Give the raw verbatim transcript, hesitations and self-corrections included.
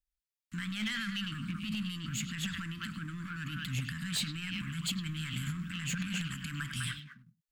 Mañana domingo, pipirimingo, se casa Juanito con un colorito, se caga y se mea por la chimenea, le rompe las uñas a la tía María.